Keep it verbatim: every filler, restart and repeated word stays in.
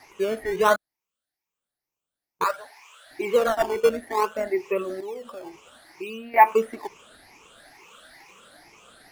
Já e geralmente eles são atendidos pelo núcleo e a psicóloga